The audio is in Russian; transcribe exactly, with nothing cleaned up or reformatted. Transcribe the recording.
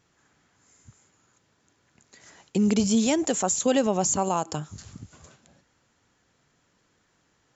ингредиенты фасолевого салата